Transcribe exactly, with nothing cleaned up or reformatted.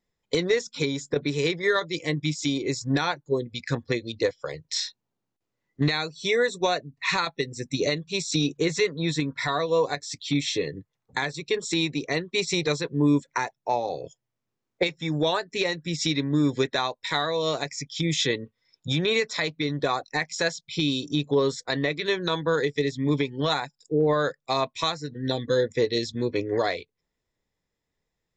In this case, the behavior of the N P C is not going to be completely different. Now, here's what happens if the N P C isn't using parallel execution. As you can see, the N P C doesn't move at all. If you want the N P C to move without parallel execution, you need to type in .xsp equals a negative number if it is moving left, or a positive number if it is moving right.